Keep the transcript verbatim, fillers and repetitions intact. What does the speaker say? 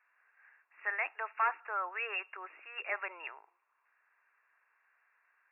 Select the faster way to Sea Avenue.